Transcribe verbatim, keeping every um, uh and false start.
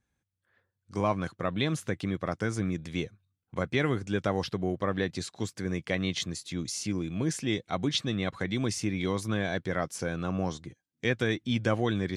Главных проблем с такими протезами две. Во-первых, для того, чтобы управлять искусственной конечностью силой мысли, обычно необходима серьезная операция на мозге. Это и довольно